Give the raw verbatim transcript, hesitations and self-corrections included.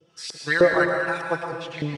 They're like Catholic exchange